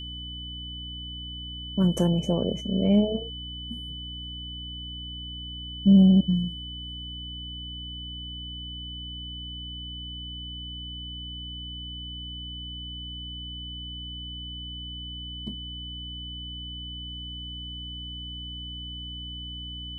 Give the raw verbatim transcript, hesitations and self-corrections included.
本当にそうですね。うん。